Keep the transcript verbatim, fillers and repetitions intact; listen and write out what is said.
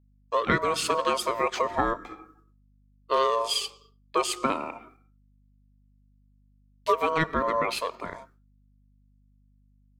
The other sin against the virtual hope is despair. Giving up on the mission.